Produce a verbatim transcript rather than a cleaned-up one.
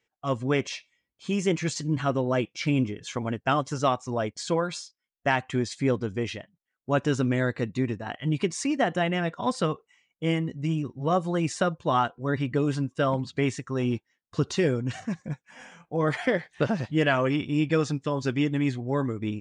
of which he's interested in how the light changes from when it bounces off the light source back to his field of vision. What does America do to that? And you can see that dynamic also in the lovely subplot where he goes and films basically Platoon, or, you know, he, he goes and films a Vietnamese war movie